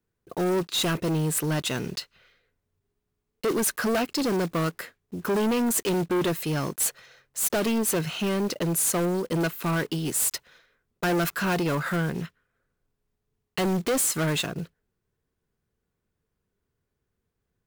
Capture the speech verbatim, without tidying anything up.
old Japanese legend. It was collected in the book Gleanings in Buddha Fields, Studies of Hand and Soul in the Far East by Lafcadio Hearn. And this version